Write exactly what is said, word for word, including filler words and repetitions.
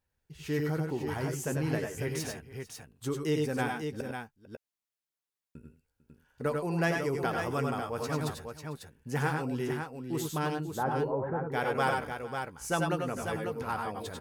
शेखरको भाइ सन्नीलाई भेट्छन्, जो एकजना एकजना र उनलाई एउटा भवनमा पछ्याउँछन् जहाँ उनले उस्मान लागु औषध कारोबार कारोबारमा संलग्न भएको थाहा पाउँछन्।